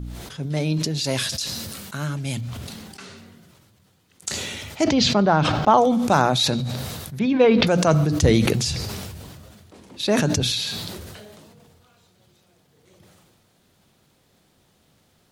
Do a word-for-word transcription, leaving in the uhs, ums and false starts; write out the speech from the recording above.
Gemeente zegt amen. Het is vandaag Palmpasen. Wie weet wat dat betekent? Zeg het eens.